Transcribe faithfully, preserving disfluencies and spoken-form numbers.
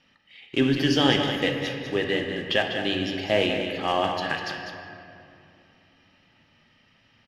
It was designed to fit within the Japanese kei car taxi.